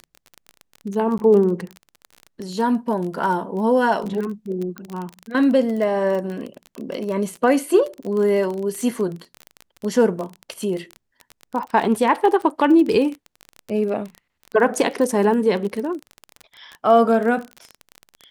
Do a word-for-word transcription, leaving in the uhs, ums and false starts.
جامبونج. جامبونج اه وهو جامبونج اه كمان بال يعني سبايسي و... وسي فود وشوربة كتير. تحفة. انتي عارفة ده فكرني بإيه؟ ايه بقى؟ جربتي أكل تايلاندي قبل كده؟ اه جربت.